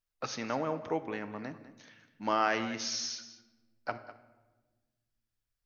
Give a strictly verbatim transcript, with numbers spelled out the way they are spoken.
assim, não é um problema, né? Mas a-